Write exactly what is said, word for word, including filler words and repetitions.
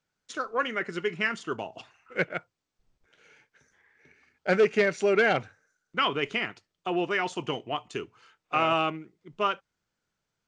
start running like it's a big hamster ball. And they can't slow down. No, they can't. Uh, well, they also don't want to. Uh, um, but